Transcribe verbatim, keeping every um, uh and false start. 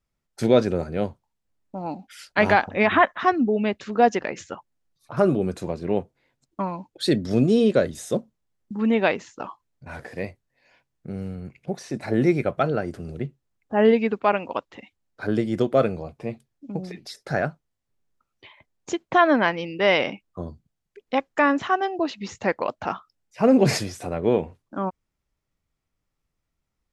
두 가지로 나뉘어. 어. 아, 아, 그러니까 이게 한, 한 몸에 두 가지가 있어. 한 몸에 두 가지로. 어. 혹시 무늬가 있어? 무늬가 있어. 아, 그래. 음, 혹시 달리기가 빨라, 이 동물이? 달리기도 빠른 것 같아. 달리기도 빠른 것 같아. 혹시 음. 치타야? 치타는 아닌데 어. 약간 사는 곳이 비슷할 것 같아. 사는 곳이 비슷하다고? 어.